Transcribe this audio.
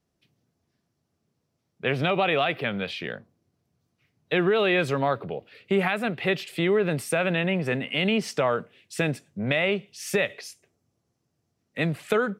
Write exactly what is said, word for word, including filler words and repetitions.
There's nobody like him this year. It really is remarkable. He hasn't pitched fewer than seven innings in any start since May sixth. In thirteen